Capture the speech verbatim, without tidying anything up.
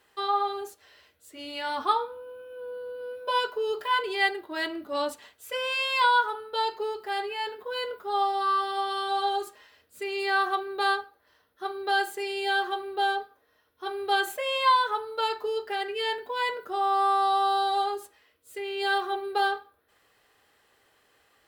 Sia hambakukan yen kwenkos, sia hambakukan yen kwenkos, sia hamba, hamba sia hamba, hamba sia hambakukan yen kwenkos, sia hamba.